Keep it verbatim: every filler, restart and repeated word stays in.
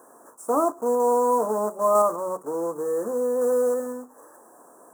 sans pouvoir en trouver.